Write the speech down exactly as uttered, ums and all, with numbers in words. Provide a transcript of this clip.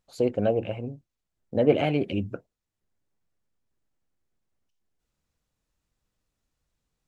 شخصية النادي الأهلي. النادي الأهلي الب...